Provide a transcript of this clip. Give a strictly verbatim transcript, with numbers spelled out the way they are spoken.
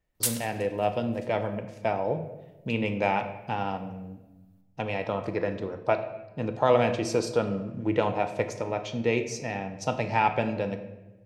two thousand eleven, the government fell, meaning that, um, I mean, I don't have to get into it, but in the parliamentary system, we don't have fixed election dates, and something happened and the